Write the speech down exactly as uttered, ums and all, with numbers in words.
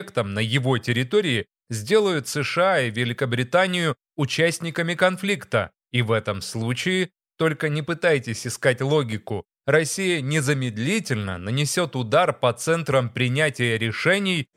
на его территории сделают США и Великобританию участниками конфликта. И в этом случае, только не пытайтесь искать логику, Россия незамедлительно нанесет удар по центрам принятия решений